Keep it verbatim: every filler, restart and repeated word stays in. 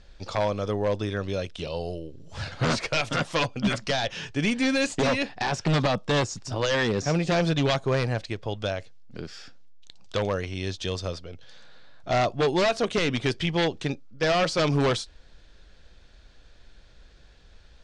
and call another world leader and be like, yo, I just got off the phone with this guy. Did he do this to yo, you? Ask him about this. It's hilarious. How many times did he walk away and have to get pulled back? Oof. Don't worry, he is Jill's husband. Uh, well, well, that's okay because people can. There are some who are